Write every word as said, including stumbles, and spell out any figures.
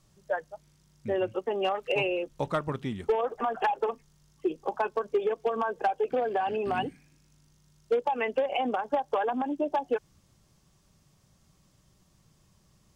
muchacho, del otro señor. Eh, Oscar Portillo. Por maltrato, sí, Oscar Portillo por maltrato y crueldad animal, justamente en base a todas las manifestaciones